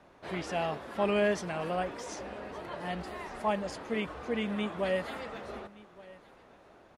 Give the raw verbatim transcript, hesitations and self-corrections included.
Increase our followers and our likes, and find that's a pretty pretty neat way of